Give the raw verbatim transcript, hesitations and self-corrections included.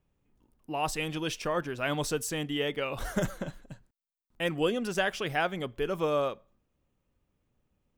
Los Angeles Chargers. I almost said San Diego. And Williams is actually having a bit of a